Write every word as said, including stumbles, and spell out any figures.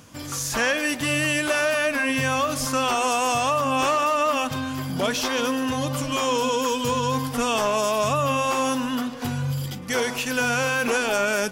Sevgiler yağsa başım mutluluktan göklere